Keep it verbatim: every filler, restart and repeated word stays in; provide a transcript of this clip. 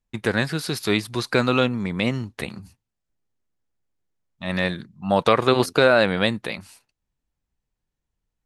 Internet justo estoy buscándolo en mi mente, en el motor de búsqueda de mi mente.